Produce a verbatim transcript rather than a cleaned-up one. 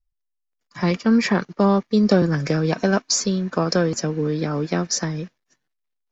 喺今場波邊隊能夠入一粒先，嗰隊就會有優勢